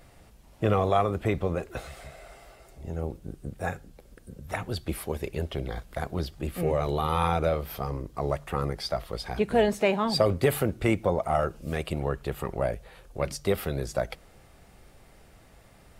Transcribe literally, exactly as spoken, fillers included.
You know, a lot of the people that, you know, that that was before the internet. That was before mm. a lot of um, electronic stuff was happening. You couldn't stay home. So different people are making work different way. What's different is like